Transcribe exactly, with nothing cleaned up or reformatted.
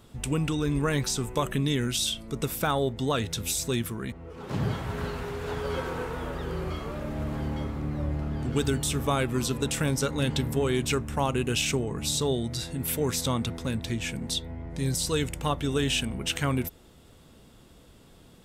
dwindling ranks of buccaneers, but the foul blight of slavery. The withered survivors of the transatlantic voyage are prodded ashore, sold, and forced onto plantations. The enslaved population, which counted